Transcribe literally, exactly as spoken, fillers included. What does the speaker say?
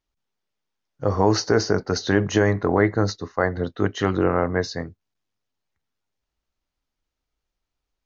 A hostess at a strip joint awakens to find her two children are missing.